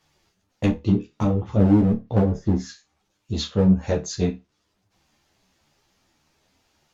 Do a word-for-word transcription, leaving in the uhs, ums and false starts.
At the Al-Fayoum office, his friend had said.